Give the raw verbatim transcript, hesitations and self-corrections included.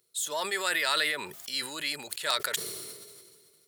స్వామివారి ఆలయం ఈ ఊరి ముఖ్య ఆకర్షణ.